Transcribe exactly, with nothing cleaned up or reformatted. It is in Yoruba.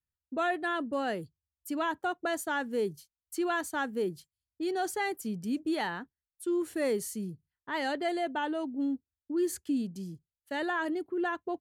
Burna Boy, Tiwa Tope Savage, Tiwa Savage, Innocent Idibia, Two-Face, Ayọ̀délé Balógun, Wizkid, Fẹlá Aníkúlápó